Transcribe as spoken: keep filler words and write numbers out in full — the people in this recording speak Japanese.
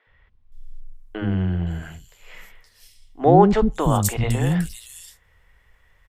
うーん。もうちょっと開けれる？